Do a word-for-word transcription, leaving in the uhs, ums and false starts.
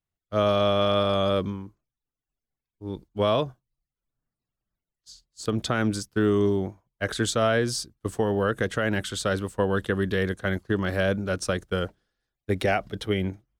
Um, well, sometimes it's through exercise before work. I try and exercise before work every day to kind of clear my head. And that's like the, the gap between